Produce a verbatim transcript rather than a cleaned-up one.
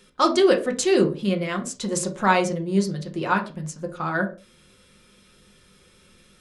"I'll do it for two," he announced, to the surprise and amusement of the occupants of the car.